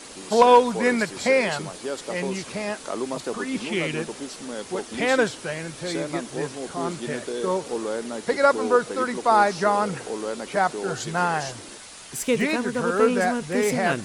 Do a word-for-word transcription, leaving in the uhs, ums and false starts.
flows into tan, and you can't appreciate it, what tan is saying, until you get this context. So, pick it up in verse thirty-five, John chapter nine. Σχετικά με τα αποτέλεσμα της συνάντησης.